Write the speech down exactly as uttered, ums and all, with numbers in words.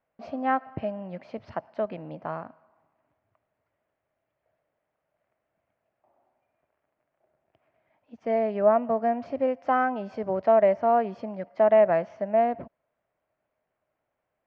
신약 백육십사 쪽입니다. 이제 요한복음 십일 장 이십오 절에서 이십육 절의 말씀을